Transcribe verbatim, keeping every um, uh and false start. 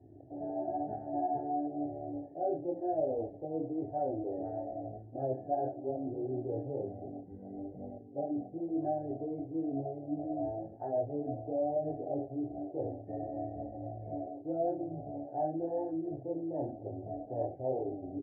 As the narrow stay behind you, my fast wonder is ahead. From through my daydreaming, I heard God as he said, Son, I know you've been lonesome for home.